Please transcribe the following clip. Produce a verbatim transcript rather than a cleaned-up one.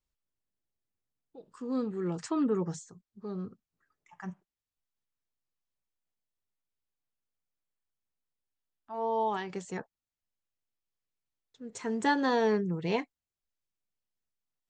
어, 그건 몰라. 처음 들어봤어. 그건 약간, 어, 알겠어요. 좀 잔잔한 노래야?